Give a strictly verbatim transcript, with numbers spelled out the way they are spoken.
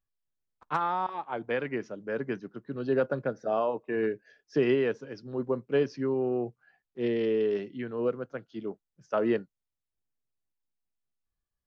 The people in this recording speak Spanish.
Ah, albergues, albergues. Yo creo que uno llega tan cansado que sí, es, es muy buen precio eh, y uno duerme tranquilo. Está bien.